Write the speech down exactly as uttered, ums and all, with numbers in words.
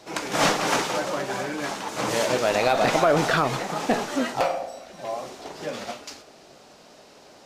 ไปไปไหนก็ไปไปบนเขาขอเที่ยงครับ